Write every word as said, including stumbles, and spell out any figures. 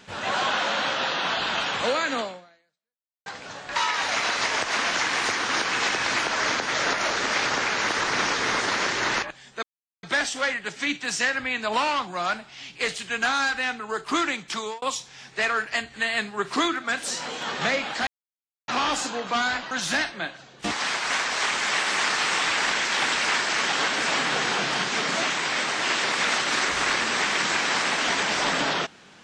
Bueno. The best way to defeat this enemy in the long run is to deny them the recruiting tools that are and, and recruitments made possible by resentment.